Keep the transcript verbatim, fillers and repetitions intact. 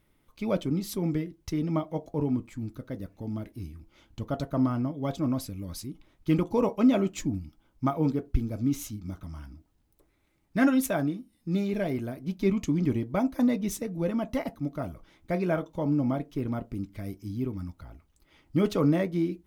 kiwacho ni sombe tin ma ok oromo chung' kaka jakom mar A U. To kata kamano wachno noselosi kendo koro onyalo chung' ma onge pingamizi ma kamano. Neno ni sani ni Raila gi Ker Ruto winjore bang' kane gisegwere matek mokalo ka gilaro komno mar ker mar piny kae e yiero manokalo. Nyocha onegi